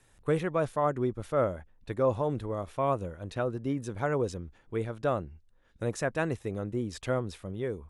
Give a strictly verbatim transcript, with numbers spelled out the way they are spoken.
Greater by far do we prefer to go home to our father and tell the deeds of heroism we have done, than accept anything on these terms from you.